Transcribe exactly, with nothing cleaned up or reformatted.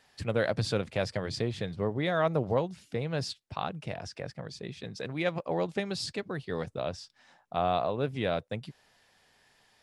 to another episode of Cast Conversations, where we are on the world famous podcast, Cast Conversations, and we have a world famous skipper here with us. Uh, Olivia, thank you.